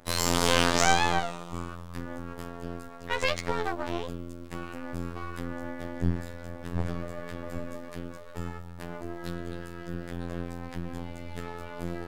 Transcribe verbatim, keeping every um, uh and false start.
Has it gone away?